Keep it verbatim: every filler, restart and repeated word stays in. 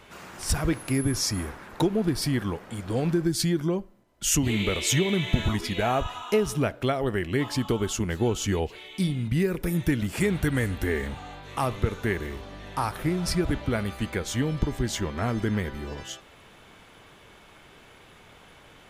¿Sabe qué decir, cómo decirlo y dónde decirlo? Su inversión en publicidad es la clave del éxito de su negocio. Invierta inteligentemente. Advertere, Agencia de Planificación Profesional de Medios.